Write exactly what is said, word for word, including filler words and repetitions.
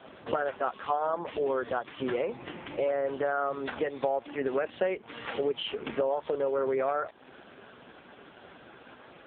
planet dot com or .ca, and um, get involved through the website, in which they'll also know where we are.